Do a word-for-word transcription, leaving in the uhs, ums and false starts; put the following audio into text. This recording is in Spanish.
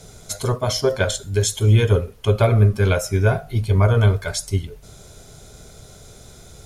Las tropas suecas destruyeron totalmente la ciudad y quemaron el castillo.